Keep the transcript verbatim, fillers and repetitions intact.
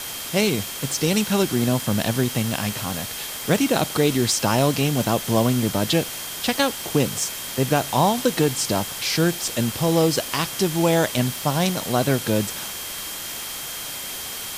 Hey, it's Danny Pellegrino from Everything Iconic. Ready to upgrade your style game without blowing your budget? Check out Quince. They've got all the good stuff, shirts and polos, activewear, and fine leather goods,